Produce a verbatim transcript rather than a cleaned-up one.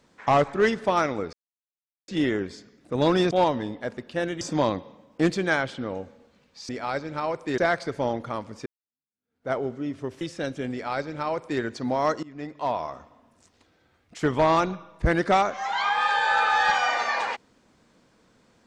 Our three finalists this year's Thelonious performing at the Kennedy Monk International the Eisenhower Theater saxophone competition that will be for free center in the Eisenhower Theater tomorrow evening are Trevon Pennicott,